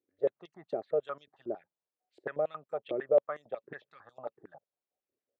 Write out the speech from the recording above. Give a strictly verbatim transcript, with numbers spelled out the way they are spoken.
ଯେତିକି ଚାଷ ଜମି ଥିଲା ସେମାନଙ୍କ ଚଳିବା ପାଇଁ ଯଥେଷ୍ଟ ହେଉନଥିଲା।